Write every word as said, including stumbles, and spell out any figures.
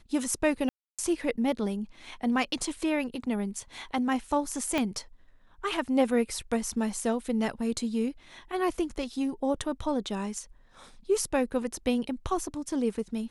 You have spoken of secret meddling, and my interfering ignorance, and my false assent. I have never expressed myself in that way to you, and I think that you ought to apologize. You spoke of its being impossible to live with me.